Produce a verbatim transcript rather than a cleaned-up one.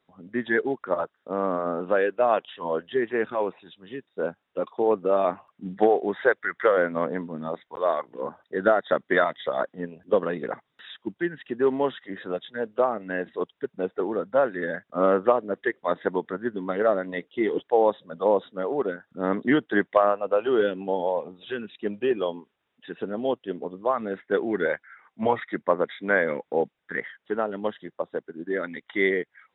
D J Ukrat, uh, Zajedačo, J J House iz Mežice, tako da bo vse pripravljeno in bo na razpolago. Jedača, pijača in dobra igra. Skupinski del moških se začne danes od petnajste ure dalje. Uh, zadnja tekma se bo predvidoma igrala nekje od pol osme do osme ure. Um, jutri pa nadaljujemo z ženskim delom, če se ne motim, od dvanajste ure. Moški pa začnejo ob treh. Finale moških pa se predvideva nekje